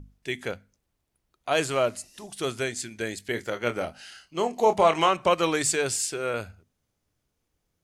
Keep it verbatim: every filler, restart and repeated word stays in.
tika aizvērts tūkstoš deviņsimt deviņdesmit piektā gadā. Nu, un kopā ar mani padalīsies uh,